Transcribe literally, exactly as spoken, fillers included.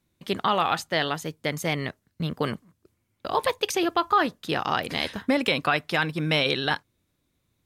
ala-asteella sitten sen, niin kuin, opettiko se jopa kaikkia aineita? Melkein kaikkia ainakin meillä.